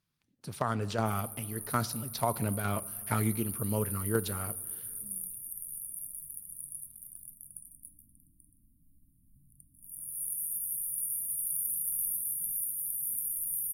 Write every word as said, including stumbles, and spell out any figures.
to find a job, and you're constantly talking about how you're getting promoted on your job.